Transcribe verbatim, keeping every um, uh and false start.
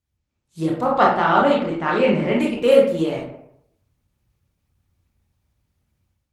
எப்ப பார்த்தாலும் இப்படி தலைய நிரண்டிக்கிட்டே இருக்கியே.